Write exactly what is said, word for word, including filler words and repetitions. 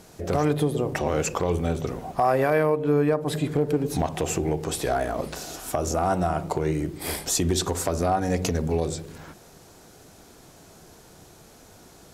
Da li je to zdravo? To je skroz nezdravo. A jaja od japanskih prepelica? Ma to su gluposti jaja od fazana, koji, sibirskog fazana i neke nebuloze.